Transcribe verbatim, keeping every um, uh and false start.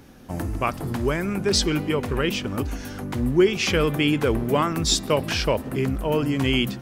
But when this will be operational, we shall be the one-stop shop in all you need